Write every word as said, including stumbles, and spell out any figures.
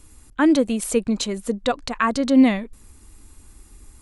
Under these signatures, the doctor added a note.